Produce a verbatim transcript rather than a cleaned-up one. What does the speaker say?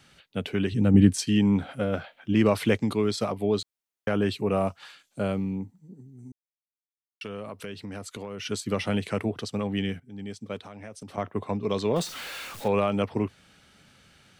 natürlich in der Medizin äh, Leberfleckengröße, ab wo ist gefährlich oder ähm, ab welchem Herzgeräusch ist die Wahrscheinlichkeit hoch, dass man irgendwie in den nächsten drei Tagen Herzinfarkt bekommt oder sowas. Oder in der Produktion